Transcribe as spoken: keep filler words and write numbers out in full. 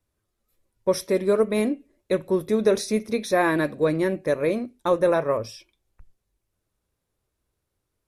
Posteriorment, el cultiu dels cítrics ha anat guanyant terreny al de l'arròs.